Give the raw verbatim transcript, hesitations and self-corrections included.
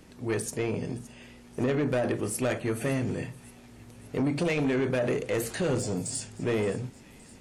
West End, and everybody was like your family. And we claimed everybody as cousins then.